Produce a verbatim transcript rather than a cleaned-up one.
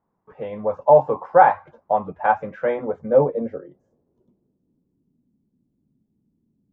pane was also cracked on the passing train with no injuries.